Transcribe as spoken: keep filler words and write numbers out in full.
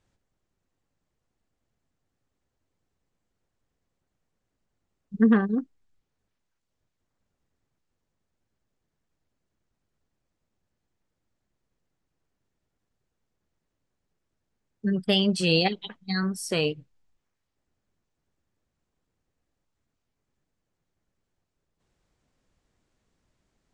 Uhum. Entendi. Eu não sei.